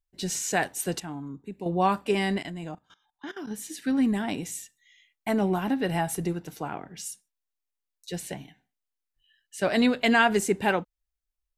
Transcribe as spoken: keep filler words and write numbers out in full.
It just sets the tone. People walk in and they go, wow, this is really nice. And a lot of it has to do with the flowers. Just saying. So anyway, and obviously petal